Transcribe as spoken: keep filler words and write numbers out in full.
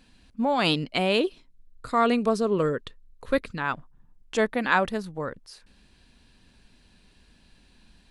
Moin, eh? Carling was alert, quick now, jerking out his words.